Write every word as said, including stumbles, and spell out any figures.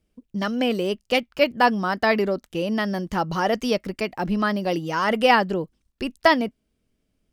ನಮ್ಮೇಲೆ ಕೆಟ್ ಕೆಟ್ದಾಗ್ ಮಾತಾಡಿರೋದ್ಕೆ ನನ್ನಂಥ ಭಾರತೀಯ ಕ್ರಿಕೆಟ್ ಅಭಿಮಾನಿಗಳ್ ಯಾರ್ಗೇ ಆದ್ರೂ ಪಿತ್ತ ನೆತ್ತಿಗೇರ್ತಿದೆ.